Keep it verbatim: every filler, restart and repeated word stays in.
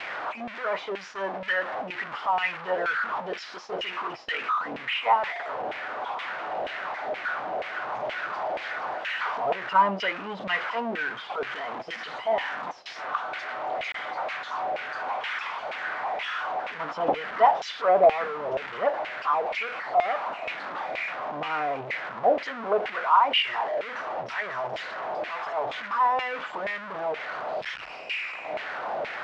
paintbrushes that, that you can find that are that specifically say cream shadow. Other times I use my fingers for things. It depends. Once I get that spread out a little bit, I'll pick up my molten liquid eyeshadow. My elf, elf, my friend elf.